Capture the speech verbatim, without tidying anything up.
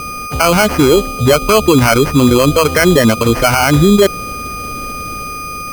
Alhasil, Jakpro pun harus menggelontorkan dana perusahaan hingga